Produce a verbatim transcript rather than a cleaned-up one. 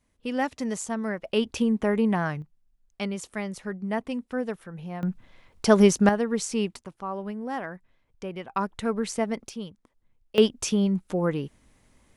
He left in the summer of eighteen thirty-nine, and his friends heard nothing further from him till his mother received the following letter, dated October seventeenth, eighteen forty.